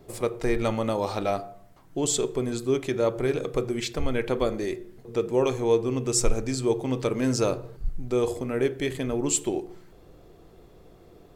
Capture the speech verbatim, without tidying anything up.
نفرت لمنه وهله. اوس په نږدو کې د اپریل په دویشتمه نیټه باندې د دواړو هیوادونو د سرحدي ځواکونو ترمنځ د خونړۍ پیښې نه وروسته